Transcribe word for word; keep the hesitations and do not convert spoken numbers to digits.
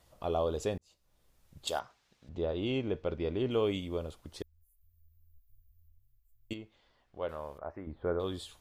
a la adolescencia. Ya, de ahí le perdí el hilo y bueno, escuché, bueno, así, Sweat Lodge